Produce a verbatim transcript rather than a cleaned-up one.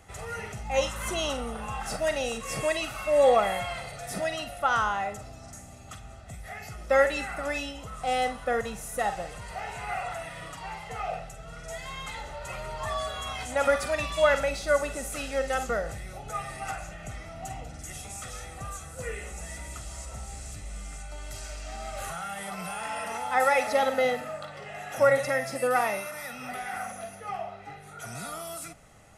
eighteen, twenty, twenty-four, twenty-five, thirty-three, and thirty-seven. Number twenty-four, make sure we can see your number. All right, gentlemen, quarter turn to the right.